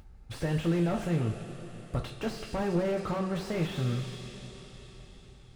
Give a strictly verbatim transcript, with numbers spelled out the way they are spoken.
Substantially nothing, but just by way of conversation.